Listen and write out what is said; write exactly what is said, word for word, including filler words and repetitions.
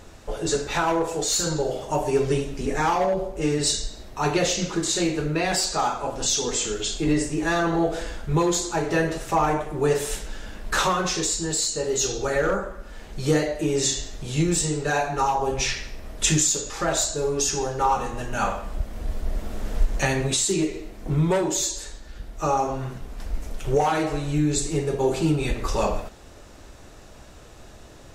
is a powerful symbol of the elite. The owl is, I guess you could say, the mascot of the sorcerers. It is the animal most identified with consciousness that is aware, yet is using that knowledge to suppress those who are not in the know. And we see it most um, widely used in the Bohemian Club.